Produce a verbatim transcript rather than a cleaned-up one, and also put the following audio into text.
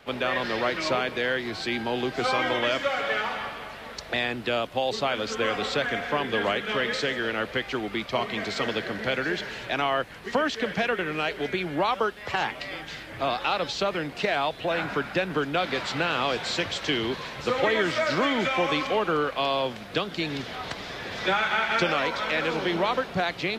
One down on the right side there. You see Mo Lucas on the left. And uh, Paul Silas there, the second from the right. Craig Sager in our picture will be talking to some of the competitors. And our first competitor tonight will be Robert Pack, uh, out of Southern Cal, playing for Denver Nuggets now at six two. The players drew for the order of dunking tonight, and it'll be Robert Pack, James